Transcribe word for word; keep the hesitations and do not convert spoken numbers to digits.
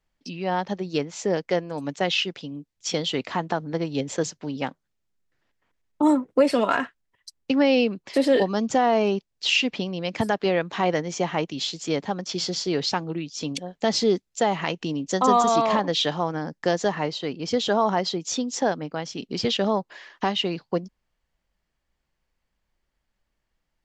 鱼啊，它的颜色跟我们在视频潜水看到的那个颜色是不一样。哦，为什么啊？因为我就是们在视频里面看到别人拍的那些海底世界，他们其实是有上滤镜的，但是在海底你真正自己看的哦，时候呢，隔着海水，有些时候海水清澈没关系，有些时候海水浑